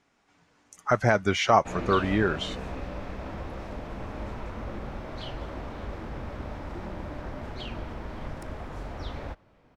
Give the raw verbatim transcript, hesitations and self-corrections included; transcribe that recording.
I've had this shop for thirty years.